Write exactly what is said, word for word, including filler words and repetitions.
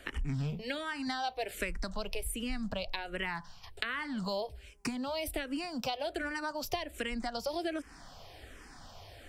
Uh-huh. No hay nada perfecto porque siempre habrá algo que no está bien, que al otro no le va a gustar frente a los ojos de los...